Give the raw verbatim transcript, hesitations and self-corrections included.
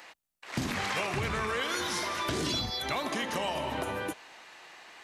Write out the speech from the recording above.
The winner is Donkey Kong.